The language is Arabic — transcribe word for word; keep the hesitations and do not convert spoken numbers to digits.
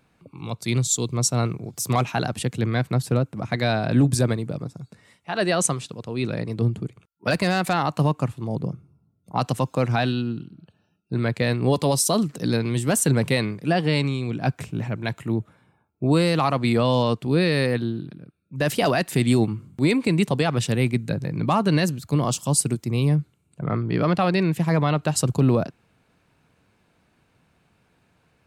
موطين الصوت مثلا وتسمعوا الحلقه بشكل ما في نفس الوقت، تبقى حاجه لوب زمني بقى مثلا. الحلقه دي اصلا مش تبقى طويله يعني دونت وري. ولكن انا فعلا قعدت افكر في الموضوع، قعدت افكر هل المكان، وتوصلت مش بس المكان، الاغاني والاكل اللي احنا بناكله والعربيات وال... ده في اوقات في اليوم. ويمكن دي طبيعه بشريه جدا، لان بعض الناس بتكونوا اشخاص روتينيه تمام، بيبقى متعودين ان في حاجه معينه بتحصل كل وقت.